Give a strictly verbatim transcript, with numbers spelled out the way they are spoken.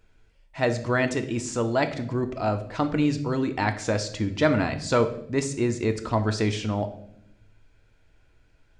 has granted a select group of companies early access to Gemini. So this is its conversational